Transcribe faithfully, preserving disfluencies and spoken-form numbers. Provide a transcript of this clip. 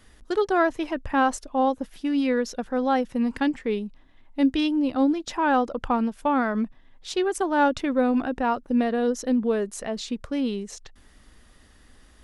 Little Dorothy had passed all the few years of her life in the country, and being the only child upon the farm, she was allowed to roam about the meadows and woods as she pleased.